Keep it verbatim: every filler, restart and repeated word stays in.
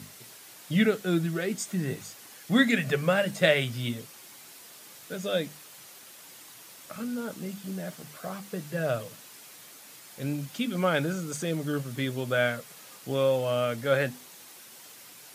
You don't own the rights to this. We're gonna demonetize you. That's like, I'm not making that for profit though. And keep in mind, this is the same group of people that will uh, go ahead